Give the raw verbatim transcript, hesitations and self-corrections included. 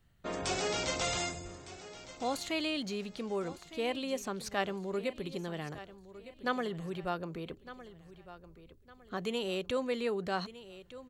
ഓസ്ട്രേലിയയിൽ ജീവിക്കുമ്പോഴും കേരളീയ സംസ്കാരം മുറുകെ പിടിക്കുന്നവരാണ് നമ്മളിൽ ഭൂരിഭാഗം പേരും. അതിന് ഏറ്റവും വലിയ ഉദാഹരണം